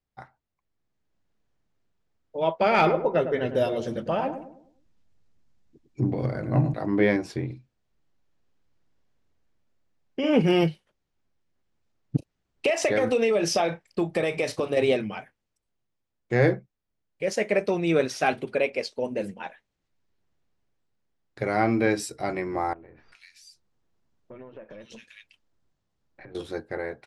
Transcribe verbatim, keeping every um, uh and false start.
O a pagarlo, porque al final te dan la opción de pagarlo. Bueno, también sí. Ujú. ¿Qué ¿Qué? secreto universal tú crees que escondería el mar? ¿Qué? ¿Qué secreto universal tú crees que esconde el mar? Grandes animales. Bueno, un secreto. Es su secreto.